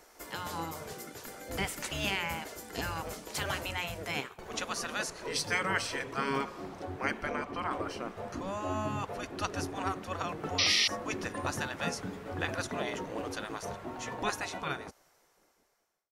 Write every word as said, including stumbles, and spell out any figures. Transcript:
descrie uh, cel mai bine ideea. Cu ce vă servesc? Niște roșii, dar mai pe natural, așa. Pă, păi toate spun natural, bă. Uite, astea le vezi? Le-am crescut noi aici cu mânuțele noastre. Și pe astea și pe alea din